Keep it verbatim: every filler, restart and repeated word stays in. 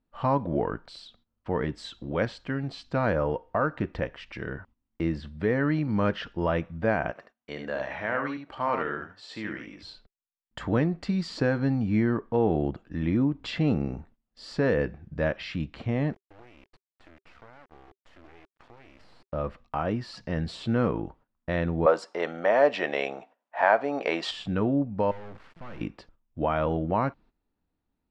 Hogwarts, for its Western-style architecture, is very much like that in the Harry Potter series. twenty-seven-year-old Liu Qing said that she can't wait to travel to a place of ice and snow and was imagining having a snowball fight while watching